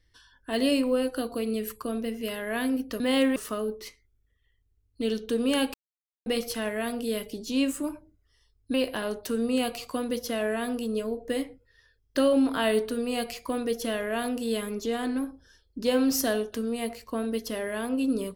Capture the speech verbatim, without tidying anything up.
aliyoiweka kwenye vikombe vya rangi tofauti. Nilitumia kikombe cha rangi ya kijivu, Mary alitumia kikombe cha rangi nyeupe, Tom alitumia kikombe cha rangi ya njano, James alitumia kikombe cha rangi nyekundu.